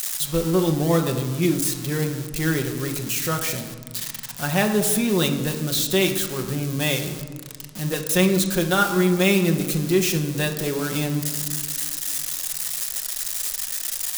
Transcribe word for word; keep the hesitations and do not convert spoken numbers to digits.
was but little more than a youth during the period of Reconstruction, I had the feeling that mistakes were being made and that things could not remain in the condition that they were in.